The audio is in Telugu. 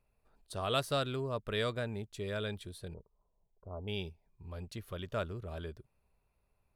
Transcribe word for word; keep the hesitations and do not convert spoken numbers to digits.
చాలా సార్లు ఆ ప్రయోగాన్ని చేయాలని చూసాను, కానీ మంచి ఫలితాలు రాలేదు.